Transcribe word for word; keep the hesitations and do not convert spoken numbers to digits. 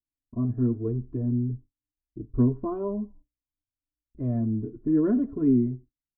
on her LinkedIn profile. And theoretically,